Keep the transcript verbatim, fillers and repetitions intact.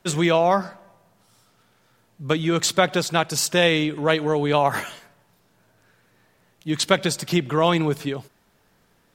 as we are, but you expect us not to stay right where we are. You expect us to keep growing with you.